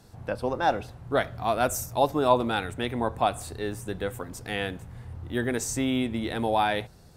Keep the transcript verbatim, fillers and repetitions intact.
that's all that matters. Right. Uh, that's ultimately all that matters. Making more putts is the difference. And you're going to see the M O I